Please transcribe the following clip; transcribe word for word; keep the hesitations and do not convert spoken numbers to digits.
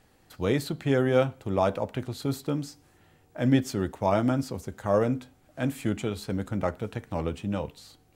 It's way superior to light optical systems and meets the requirements of the current and future semiconductor technology nodes.